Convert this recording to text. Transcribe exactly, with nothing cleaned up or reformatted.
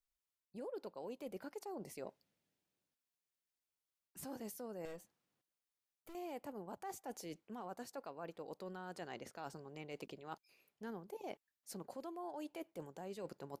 夜とか置いて出かけちゃうんですよ。そうです、そうです。で、多分私たち、まあ私とか割と大人じゃないですか、その年齢的には。なので、その子供を置いてっても大丈夫と思っ